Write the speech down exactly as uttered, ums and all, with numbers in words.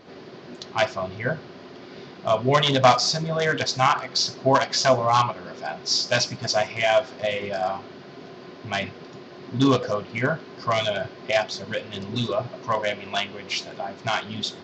iPhone here. Uh, warning about simulator does not support accelerometer events. That's because I have a uh, my Lua code here. Corona apps are written in Lua, a programming language that I've not used